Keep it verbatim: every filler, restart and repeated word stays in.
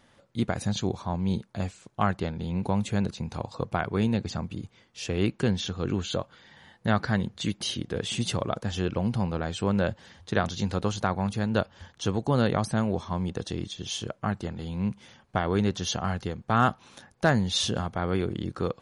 一百三十五毫米 F 二点零 光圈的镜头和百威那个相比，谁更适合入手？那要看你具体的需求了。但是笼统的来说呢，这两只镜头都是大光圈的，只不过呢一百三十五毫米的这一只是 二点零， 百威那只是 二点八。但是啊，百威有一个